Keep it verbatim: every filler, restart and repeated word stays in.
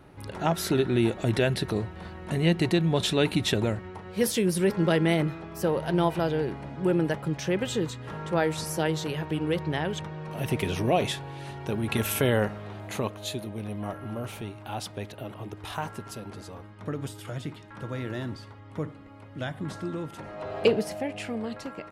Absolutely identical, and yet they didn't much like each other. History was written by men, so an awful lot of women that contributed to Irish society have been written out. I think it is right that we give fair truck to the William Martin Murphy aspect and on the path it sent us on. But it was tragic, the way it ends. But Larkham still loved it. It was very traumatic.